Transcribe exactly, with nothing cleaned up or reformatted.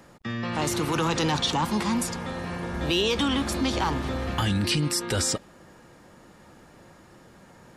Weißt du, wo du heute Nacht schlafen kannst? Wehe, du lügst mich an. Ein Kind, das